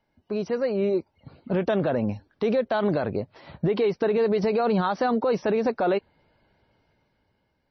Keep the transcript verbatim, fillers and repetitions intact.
पीछे से ये रिटर्न करेंगे, ठीक है, टर्न करके। देखिए इस तरीके से पीछे गया और यहाँ से हमको इस तरीके से कलेक्ट